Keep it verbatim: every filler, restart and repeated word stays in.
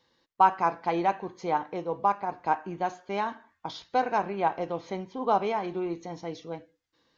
Bakarka irakurtzea edo bakarka idaztea aspergarria edo zentzugabea iruditzen zaizue.